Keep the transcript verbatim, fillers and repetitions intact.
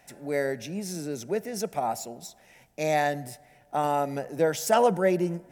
where Jesus is with his apostles, and um, they're celebrating